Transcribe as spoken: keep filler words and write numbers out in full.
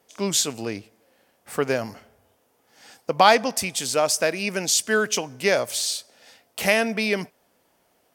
exclusively for them. The Bible teaches us that even spiritual gifts can be important